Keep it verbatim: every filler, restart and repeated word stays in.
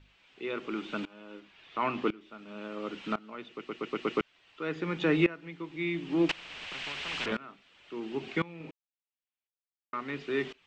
air pollution है, sound pollution है और इतना नॉइस, तो ऐसे में चाहिए आदमी को कि वो प्रिकॉशन करे ना, तो वो क्यों आने से